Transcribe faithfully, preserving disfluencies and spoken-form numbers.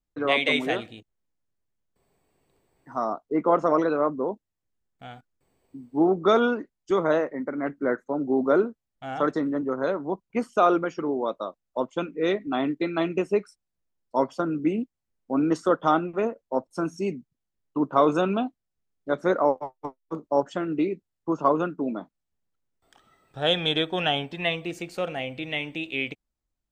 ढाई ढाई साल की। हाँ, एक और सवाल का जवाब दो। हाँ। गूगल जो है इंटरनेट प्लेटफॉर्म, गूगल हाँ। सर्च इंजन जो है वो किस साल में शुरू हुआ था? Option A nineteen ninety six, option B उन्नीस सौ अट्ठानवे, ऑप्शन सी दो हज़ार में, या फिर ऑप्शन डी दो हज़ार दो में। भाई मेरे को नाइनटीन नाइंटी सिक्स और नाइनटीन नाइंटी एट